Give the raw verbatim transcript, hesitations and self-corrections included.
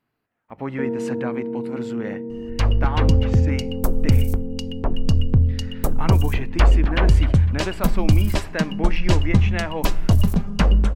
A podívejte se, David potvrzuje, tam jsi ty. Ano, Bože, ty jsi v nebesích. Nebesa jsou místem Božího věčného